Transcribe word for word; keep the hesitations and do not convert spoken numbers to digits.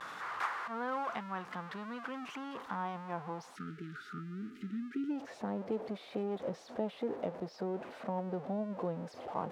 Hello and welcome to Immigrantly. I am your host Sadia Khan and I'm really excited to share a special episode from the Homegoings podcast.